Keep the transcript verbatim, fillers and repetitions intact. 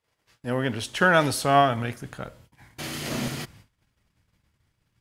Now we're going to just turn on the saw and make the cut.